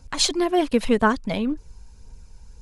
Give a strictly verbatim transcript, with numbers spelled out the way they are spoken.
I should never give her that name.